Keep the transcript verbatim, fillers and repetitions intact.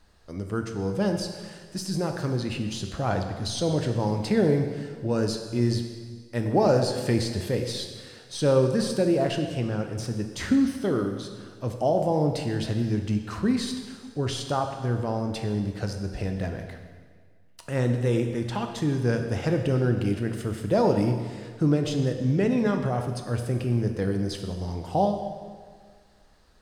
On the virtual events, this does not come as a huge surprise because so much of volunteering was, is, and was face-to-face. So this study actually came out and said that two-thirds of all volunteers had either decreased or stopped their volunteering because of the pandemic. And they, they talked to the, the head of donor engagement for Fidelity, who mentioned that many nonprofits are thinking that they're in this for the long haul.